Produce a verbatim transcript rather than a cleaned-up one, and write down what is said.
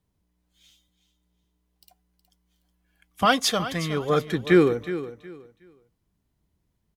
Find something you love to do.